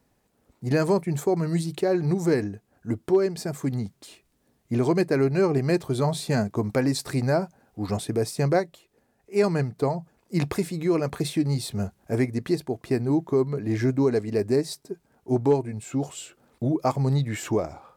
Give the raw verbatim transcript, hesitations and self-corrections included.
Il invente une forme musicale nouvelle, le poème symphonique. Il remet à l'honneur les maîtres anciens comme Palestrina ou Jean-Sébastien Bach, et en même temps, il préfigure l'impressionnisme avec des pièces pour piano comme Les Jeux d'eau à la Villa d'Este, Au bord d'une source ou Harmonie du soir.